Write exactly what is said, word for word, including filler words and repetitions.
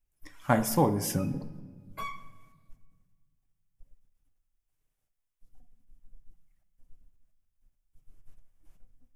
はい、そうですよね。